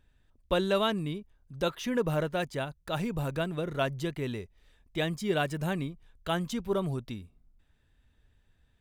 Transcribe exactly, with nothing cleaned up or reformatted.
पल्लवांनी दक्षिण भारताच्या काही भागांवर राज्य केले, त्यांची राजधानी कांचीपुरम होती.